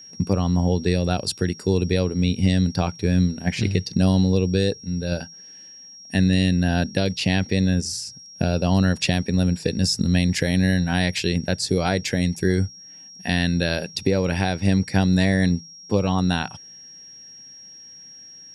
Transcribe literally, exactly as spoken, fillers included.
and put on the whole deal. That was pretty cool to be able to meet him and talk to him and actually mm-hmm. get to know him a little bit. And uh, and then uh, Doug Champion is uh, the owner of Champion Living Fitness and the main trainer, and I actually that's who I trained through. And uh, to be able to have him come there and put on that